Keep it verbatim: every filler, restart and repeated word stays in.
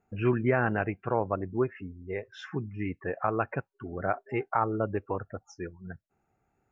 Giuliana ritrova le due figlie sfuggite alla cattura e alla deportazione.